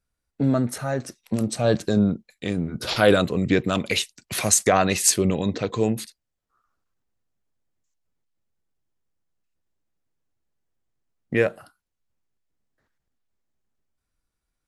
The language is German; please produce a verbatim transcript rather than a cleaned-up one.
Man zahlt, man zahlt in, in Thailand und Vietnam echt fast gar nichts für eine Unterkunft. Ja,